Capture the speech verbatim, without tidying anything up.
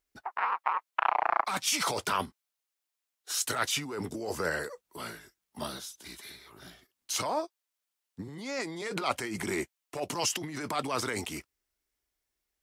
A cicho tam! Straciłem głowę. Co? Nie, nie dla tej gry. Po prostu mi wypadła z ręki.